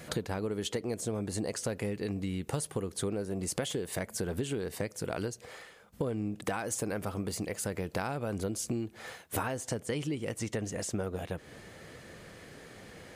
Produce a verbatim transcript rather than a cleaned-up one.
drei Tage oder wir stecken jetzt noch mal ein bisschen extra Geld in die Postproduktion, also in die Special Effects oder Visual Effects oder alles. Und da ist dann einfach ein bisschen extra Geld da, aber ansonsten war es tatsächlich, als ich dann das erste Mal gehört habe,